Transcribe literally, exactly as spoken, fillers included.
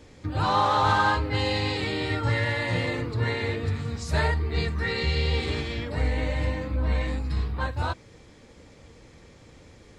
Long me, wind, wind, set me free, wind, wind, my